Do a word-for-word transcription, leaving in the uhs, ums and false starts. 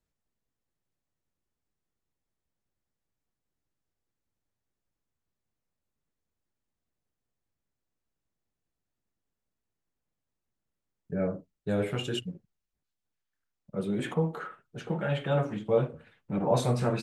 Ja, ja, ich verstehe schon. Also ich gucke ich guck eigentlich gerne Fußball. Im Ausland habe ich